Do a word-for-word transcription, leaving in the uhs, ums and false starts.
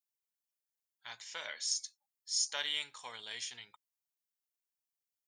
At first, studying correlation in